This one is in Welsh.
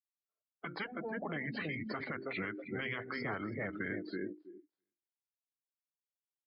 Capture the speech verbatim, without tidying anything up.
Ydyn nhw'n gwneud hyd a lledrith neu Excel hefyd?